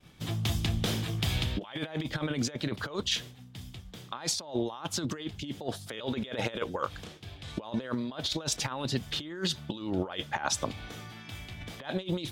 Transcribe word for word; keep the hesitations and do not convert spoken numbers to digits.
Why did I become an executive coach? I saw lots of great people fail to get ahead at work, while their much less talented peers blew right past them. That made me